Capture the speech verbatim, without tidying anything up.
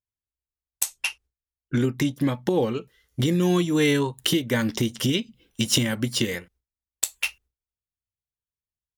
Lutich mapol gino yweyo kigang' tichgi ichieng' abichiel.